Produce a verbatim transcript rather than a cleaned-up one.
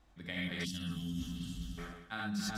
The game is and